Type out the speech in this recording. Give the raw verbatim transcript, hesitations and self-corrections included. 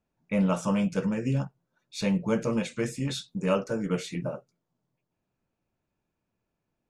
En la zona intermedia se encuentran especies de alta diversidad.